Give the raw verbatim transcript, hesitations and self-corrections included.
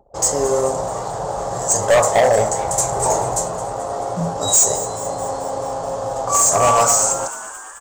Two. It's a Darth Vader. Let's see. Some of us